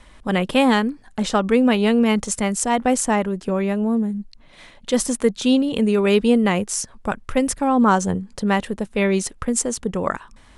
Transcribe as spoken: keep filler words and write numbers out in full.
When I can, I shall bring my young man to stand side by side with your young woman, just as the genie in the Arabian Nights brought Prince Caerlmazen to match with the fairies Princess Badoura.